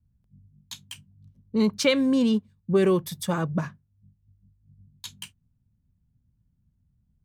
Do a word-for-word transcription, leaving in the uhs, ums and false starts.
Nche mmiri nwere ọtụtụ agba.